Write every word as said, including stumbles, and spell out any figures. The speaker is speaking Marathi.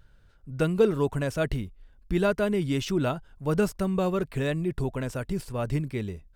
दंगल रोखण्यासाठी पिलाताने येशूला वधस्तंभावर खिळयांनी ठोकण्यासाठी स्वाधीन केले.